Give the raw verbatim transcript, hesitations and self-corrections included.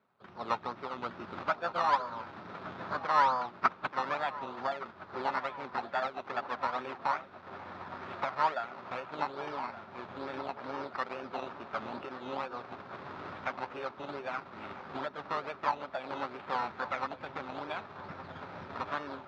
por lo que considero un buen título. Otro, otro problema que igual podrían haber implementado es que la protagonista está sola, o sea, es una niña, es una niña común y corriente que también tiene miedos, ha crecido tímida, y en otros juegos de este año también hemos visto protagonistas femeninas que son